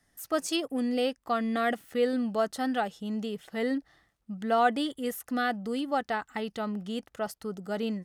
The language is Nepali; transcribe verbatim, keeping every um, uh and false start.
त्यसपछि उनले कन्नड फिल्म बच्चन र हिन्दी फिल्म ब्लडी इश्कमा दुईवटा आइटम गीत प्रस्तुत गरिन्।